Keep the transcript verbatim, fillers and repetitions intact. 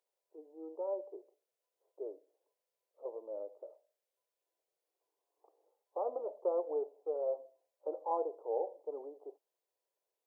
the United States of America. I'm going to start with uh, an article. I'm going to read just